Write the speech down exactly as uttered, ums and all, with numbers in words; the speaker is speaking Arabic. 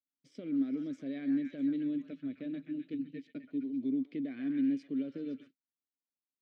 توصّل المعلومة سريعة إن أنت من وأنت في مكانك ممكن تفتح جرو جروب كده عام الناس كلّها تقدر